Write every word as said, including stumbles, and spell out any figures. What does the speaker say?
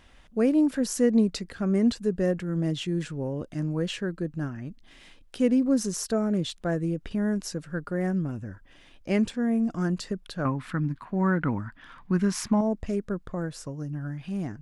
Waiting for Sydney to come into the bedroom as usual and wish her good night, Kitty was astonished by the appearance of her grandmother, entering on tiptoe from the corridor with a small paper parcel in her hand.